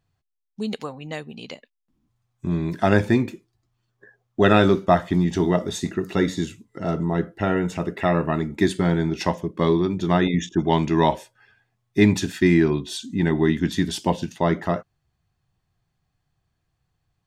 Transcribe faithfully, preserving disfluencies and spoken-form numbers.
We well, we know we need it. Mm, and I think when I look back and you talk about the secret places, uh, my parents had a caravan in Gisborne in the Trough of Bowland, and I used to wander off into fields, you know, where you could see the spotted fly kite.